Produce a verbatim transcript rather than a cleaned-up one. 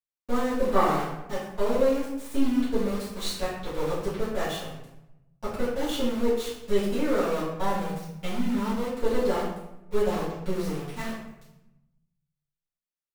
one at the bar had always seemed the most respectable of the profession, a profession which the hero of almost any novel could adopt without losing count.